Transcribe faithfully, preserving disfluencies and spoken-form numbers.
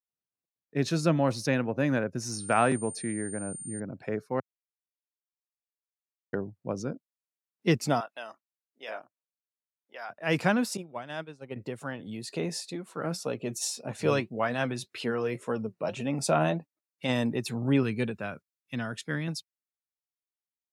it's just a more sustainable thing that if this is valuable to you, you're gonna you're gonna pay for it. Or was it? It's not, no. Yeah. Yeah. I kind of see Y NAB as like a different use case too for us. Like it's, I feel like Y NAB is purely for the budgeting side, and it's really good at that in our experience.